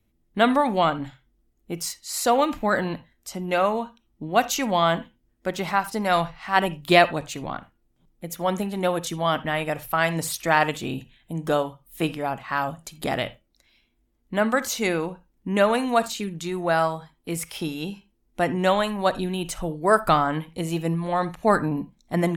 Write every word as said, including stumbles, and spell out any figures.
Number one, it's so important to know what you want, but you have to know how to get what you want. It's one thing to know what you want. Now you got to find the strategy and go figure out how to get it. Number two, knowing what you do well is key, but knowing what you need to work on is even more important, and then